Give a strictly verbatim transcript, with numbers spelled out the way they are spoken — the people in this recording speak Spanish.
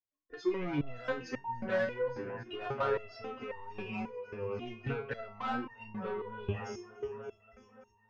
Es un mineral secundario que aparece de origen hidrotermal en Dolomitas.